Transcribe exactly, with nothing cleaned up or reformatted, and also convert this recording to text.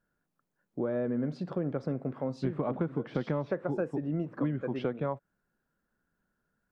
Ouais, mais même si tu trouves une personne compréhensive, faut, après, il faut que chacun. Chaque personne a ses limites. Oui, mais il faut que chacun.